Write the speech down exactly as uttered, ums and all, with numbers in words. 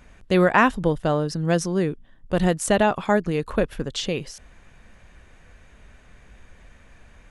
They were affable fellows and resolute, but had set out hardly equipped for the chase.